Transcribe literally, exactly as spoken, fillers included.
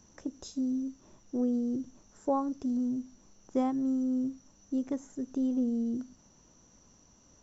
Kitty V 方 D Zami X D里